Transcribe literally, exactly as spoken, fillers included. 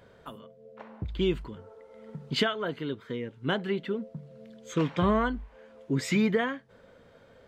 كيفكن؟ ان شاء الله الكل بخير. ما ادري شو سلطان وسيدة